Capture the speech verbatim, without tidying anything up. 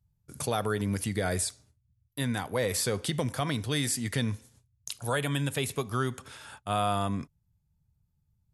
collaborating with you guys in that way. So keep them coming, please. You can write them in the Facebook group. Um,